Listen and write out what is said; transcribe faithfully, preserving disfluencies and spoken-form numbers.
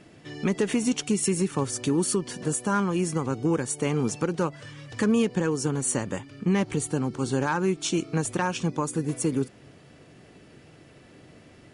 Metafizički sizifovski usud da stalno iznova gura stenu uz brdo, Camus je preuzeo na sebe, neprestano upozoravajući na strašne posljedice ljudskih